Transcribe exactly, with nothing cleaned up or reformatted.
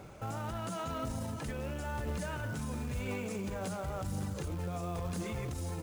Jelajah dunia, engkau di